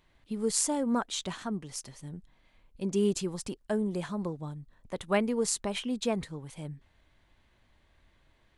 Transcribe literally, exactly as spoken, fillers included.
He was so much the humblest of them. Indeed, he was the only humble one, that Wendy was specially gentle with him.